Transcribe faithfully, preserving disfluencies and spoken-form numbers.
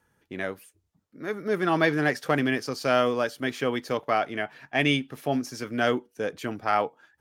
you know, moving on, maybe the next twenty minutes or so, let's make sure we talk about, you know, any performances of note that jump out